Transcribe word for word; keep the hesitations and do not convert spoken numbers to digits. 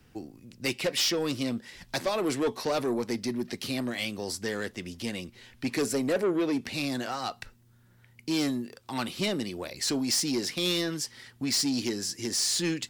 they kept showing him. I thought it was real clever what they did with the camera angles there at the beginning, because they never really pan up in on him anyway. So we see his hands, we see his his suit,